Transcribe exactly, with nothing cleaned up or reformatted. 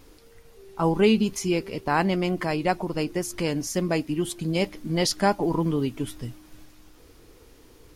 Aurreiritziek eta han-hemenka irakur daitezkeen zenbait iruzkinek neskak urrundu dituzte.